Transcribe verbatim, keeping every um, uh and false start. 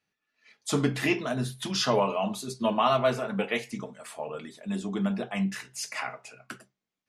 Zum Betreten eines Zuschauerraums ist normalerweise eine Berechtigung erforderlich, eine sogenannte Eintrittskarte.